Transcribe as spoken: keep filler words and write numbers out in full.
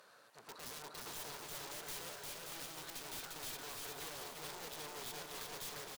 pokazano